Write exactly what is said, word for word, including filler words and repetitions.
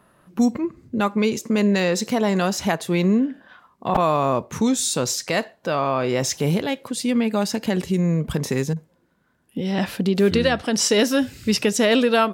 Buppen nok mest, men øh, så kalder jeg hende også hertuginden, og pus og skat, og jeg skal heller ikke kunne sige, om jeg ikke også har kaldt hende prinsesse. Ja, fordi det er jo hmm. det der prinsesse, vi skal tale lidt om.